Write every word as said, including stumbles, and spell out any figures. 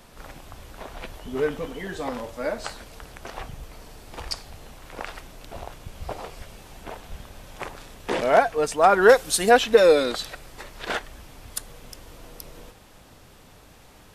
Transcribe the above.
Go ahead and put my ears on real fast. Alright, let's light her up and see how she does.